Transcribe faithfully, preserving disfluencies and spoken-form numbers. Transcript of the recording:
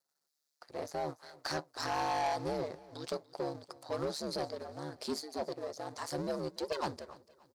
그래서 각 반을 무조건 번호 순서대로나 키 순서대로 해서 한 다섯 명이 뛰게 만들어.